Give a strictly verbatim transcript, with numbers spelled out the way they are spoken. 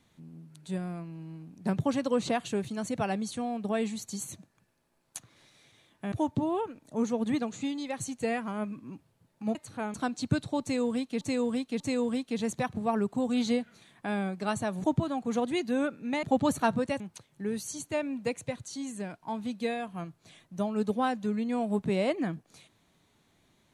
d'un, d'un projet de recherche financé par la mission Droit et Justice. Un propos, aujourd'hui, donc je suis universitaire, hein, mon être un petit peu trop théorique et théorique et théorique et j'espère pouvoir le corriger euh, grâce à vous. Le propos donc aujourd'hui de mettre, le propos sera peut-être le système d'expertise en vigueur dans le droit de l'Union européenne.